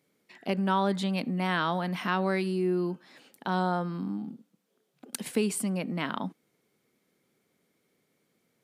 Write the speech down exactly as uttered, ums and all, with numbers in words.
acknowledging it now, and how are you um, facing it now?